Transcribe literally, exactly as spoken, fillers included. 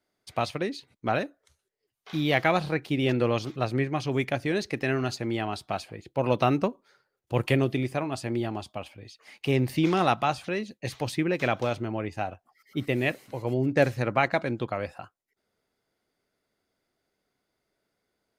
passphrase, ¿vale? Y acabas requiriendo los, las mismas ubicaciones que tener una semilla más passphrase. Por lo tanto, ¿por qué no utilizar una semilla más passphrase? Que encima la passphrase es posible que la puedas memorizar y tener como un tercer backup en tu cabeza.